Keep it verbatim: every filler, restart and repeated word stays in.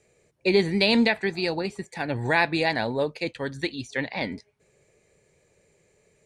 It is named after the oasis town of Rabyanah located towards the eastern end.